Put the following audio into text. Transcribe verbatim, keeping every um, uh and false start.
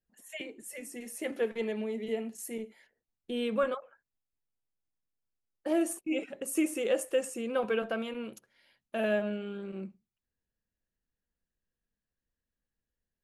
Sí, sí, sí, siempre viene muy bien, sí. Y bueno, eh, sí, sí, sí, este sí, no, pero también... em,